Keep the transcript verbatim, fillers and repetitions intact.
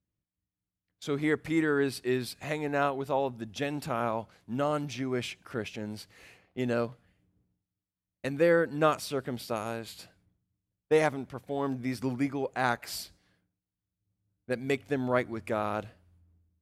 So here Peter is, is hanging out with all of the Gentile, non-Jewish Christians, you know, and they're not circumcised. They haven't performed these legal acts that make them right with God.